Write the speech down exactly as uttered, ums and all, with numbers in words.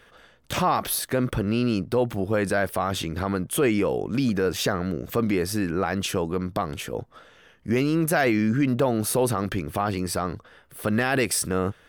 Topps 跟 Panini 都不会再发行他们最有利的项目，分别是篮球跟棒球。原因在于运动收藏品发行商 Fanatics 呢，